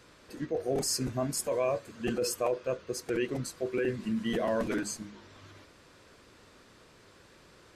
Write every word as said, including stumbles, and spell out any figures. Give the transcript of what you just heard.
Mit übergroßem Hamsterrad will das Startup das Bewegungsproblem in V R lösen.